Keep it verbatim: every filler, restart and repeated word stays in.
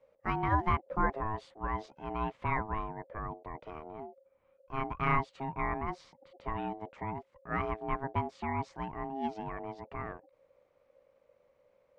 I know that Porthos was in a fair way, replied D'Artagnan, and as to Aramis, to tell you the truth, I have never been seriously uneasy on his account.